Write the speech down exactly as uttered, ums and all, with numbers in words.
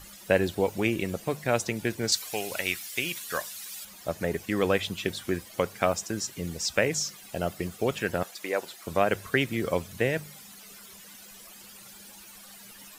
That is what we in the podcasting business call a feed drop. I've made a few relationships with podcasters in the space, and I've been fortunate enough to be able to provide a preview of their